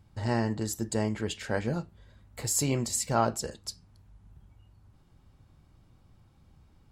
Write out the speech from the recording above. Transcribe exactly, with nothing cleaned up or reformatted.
The hand is the dangerous treasure. Cassim discards it.